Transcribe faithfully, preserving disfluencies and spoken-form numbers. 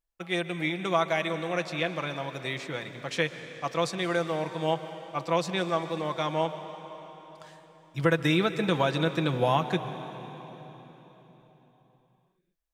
കേട്ടും വീണ്ടും ആ കാര്യം ഒന്നും കൂടെ ചെയ്യാൻ പറഞ്ഞാൽ നമുക്ക് ദേഷ്യമായിരിക്കും. പക്ഷേ പത്രോസിനെ ഇവിടെ ഒന്ന് ഓർക്കുമോ? പത്രോസിനെ ഒന്ന് നമുക്ക് നോക്കാമോ? ഇവിടെ ദൈവത്തിൻ്റെ വചനത്തിൻ്റെ വാക്ക്